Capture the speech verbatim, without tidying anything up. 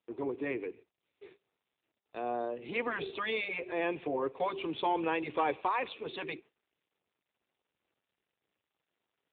We'll go with David. Uh, Hebrews three and four quotes from Psalm ninety-five, five specific